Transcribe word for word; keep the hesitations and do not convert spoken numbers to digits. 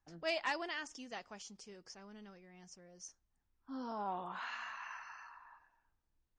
Wait, I want to ask you that question too, because I want to know what your answer is. Oh.